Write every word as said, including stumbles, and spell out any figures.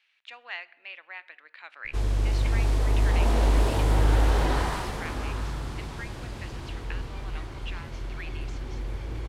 Joeg made a rapid recovery, his strength returning to the surroundings, and frequent visits from Ethel and Uncle John's three nieces.